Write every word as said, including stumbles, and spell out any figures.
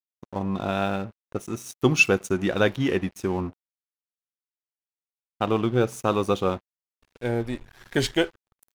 Und, äh, das ist Dummschwätze, die Allergie-Edition. Hallo Lukas, hallo Sascha. Äh, die Gesch